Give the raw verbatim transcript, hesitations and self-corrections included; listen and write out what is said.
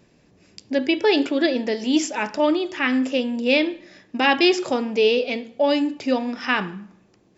the people included in the list are Tony Tan Keng Yam Babes Conde and Oei Tiong Ham